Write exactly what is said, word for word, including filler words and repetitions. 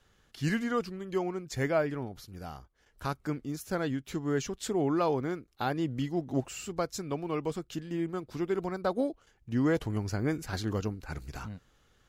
길을 잃어 죽는 경우는 제가 알기로는 없습니다. 가끔 인스타나 유튜브에 쇼츠로 올라오는 아니 미국 옥수수밭은 너무 넓어서 길을 잃으면 구조대를 보낸다고 류의 동영상은 사실과 좀 다릅니다. 음.